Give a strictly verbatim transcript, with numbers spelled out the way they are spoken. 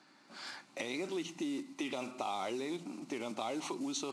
Eigentlich die, die Randale, die Randalverursacher